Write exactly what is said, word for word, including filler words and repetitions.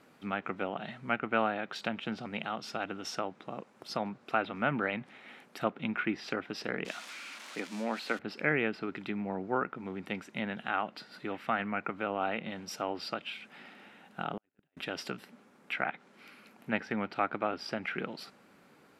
Microvilli. Microvilli are extensions on the outside of the cell, pl cell plasma membrane to help increase surface area. We have more surface area, so we can do more work of moving things in and out. So you'll find microvilli in cells such uh, like the digestive tract. The next thing we'll talk about is centrioles.